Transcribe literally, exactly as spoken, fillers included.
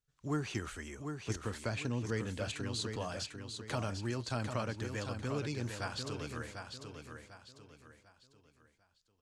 We're here for you We're here with professional-grade industrial supplies. Count on real-time product availability and fast delivery.